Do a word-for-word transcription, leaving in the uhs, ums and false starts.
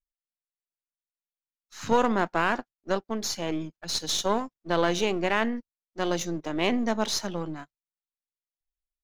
Forma part del Consell Assessor de la Gent Gran de l'Ajuntament de Barcelona.